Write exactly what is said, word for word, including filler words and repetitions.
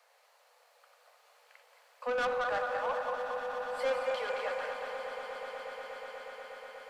この子だってせんきゅうひゃく